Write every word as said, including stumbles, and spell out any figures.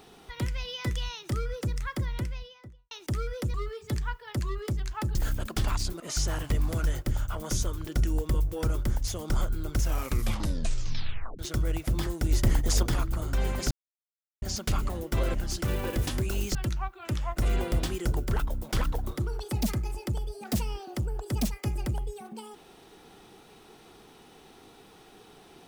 It's Saturday morning, I want something to do with my boredom, so I'm hunting, I'm tired of it. I'm ready for movies, and some popcorn, and some, and some popcorn with butter, so you better freeze. If you don't want me to go block, block, block. Movies and poppers and video games, movies and poppers and video games.